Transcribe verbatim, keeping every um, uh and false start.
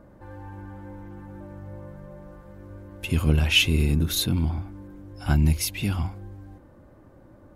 puis relâchez doucement en expirant.